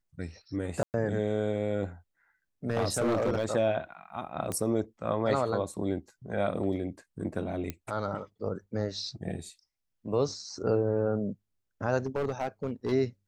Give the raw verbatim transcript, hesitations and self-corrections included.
طيب ماشي. تمام. آه ماشي انا عاصمة يا اقول لك طب. باشا. ع- عاصمة اه انا ماشي ولا انت؟ خلاص، قول انت، لا، قول انت، انت اللي عليك. انا انا دوري. ماشي. ماشي. بص، آم، الحاجه دي برضو هتكون ايه؟